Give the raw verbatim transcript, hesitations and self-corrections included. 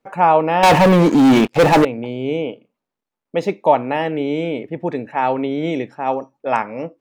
คราวหน้าถ้ามีอีกให้ทำอย่างนี้ไม่ใช่ก่อนหน้านี้พี่พูดถึงคราวนี้หรือคราวหลัง